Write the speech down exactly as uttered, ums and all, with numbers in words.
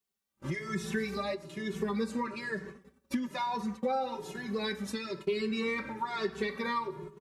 New street lights to choose from. This one here, two thousand twelve street light for sale, Candy Apple Red. Check it out.